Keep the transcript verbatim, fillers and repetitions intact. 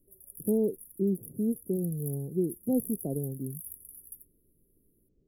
So is she staying near? Wait, where is she studying again?